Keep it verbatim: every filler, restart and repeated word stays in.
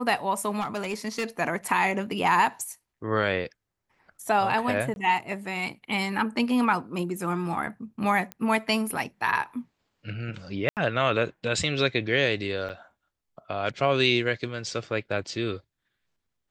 that also want relationships that are tired of the apps. Right. So okay. I went to that event, and I'm thinking about maybe doing more, more, more things like that. Mm-hmm. Yeah, no, that that seems like a great idea. Uh, I'd probably recommend stuff like that too.